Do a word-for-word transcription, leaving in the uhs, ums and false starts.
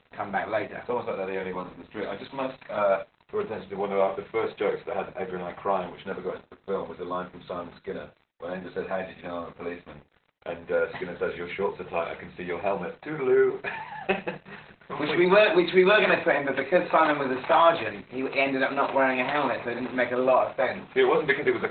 come back later. It's almost like they're the only ones in the street. I just must uh, draw attention to one of our, the first jokes that had Adrian and I crying, which never got into the film, was a line from Simon Skinner, when Angel said, "How did you know I'm a policeman?" And uh, Skinner says, "Your shorts are tight, I can see your helmet." Toodaloo. Which we were, which we were going to put in, but because Simon was a sergeant, he ended up not wearing a helmet, so it didn't make a lot of sense. It wasn't because he was a